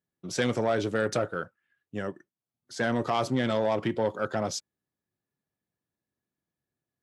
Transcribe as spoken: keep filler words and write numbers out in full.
Same with Elijah Vera Tucker. You know, Samuel Cosme, I know a lot of people are kind of